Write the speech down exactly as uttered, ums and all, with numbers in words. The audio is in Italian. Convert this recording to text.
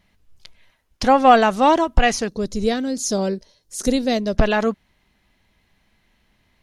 Trovò lavoro presso il quotidiano El Sol, scrivendo per la rubrica